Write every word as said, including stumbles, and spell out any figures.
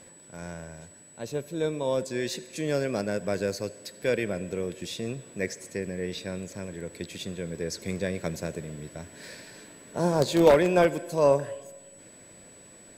아, 아시아 필름 어워즈 십 주년을 맞아서 특별히 만들어주신 넥스트 제너레이션 상을 이렇게 주신 점에 대해서 굉장히 감사드립니다. 아, 아주 어린 날부터